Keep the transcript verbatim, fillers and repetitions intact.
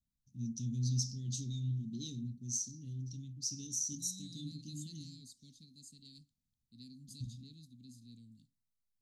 talvez o Sport jogava numa B, alguma coisa assim, daí ele também conseguia se destacar não, um pouquinho mais. A, o Sport era da Série A. Ele era um dos artilheiros do Brasileirão, né?